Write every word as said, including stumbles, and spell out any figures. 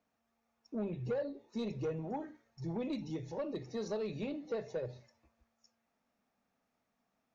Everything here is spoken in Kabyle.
Ungal tirga n wul d win i d-yeffɣen deg tiẓrigin tafat.